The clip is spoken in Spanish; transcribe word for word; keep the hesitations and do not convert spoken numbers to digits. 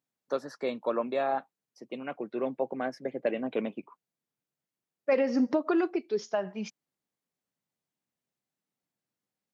Entonces, que en Colombia se tiene una cultura un poco más vegetariana que en México. Pero es un poco lo que tú estás diciendo.